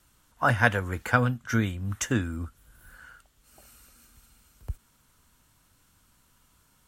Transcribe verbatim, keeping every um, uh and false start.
I had a recurrent dream too.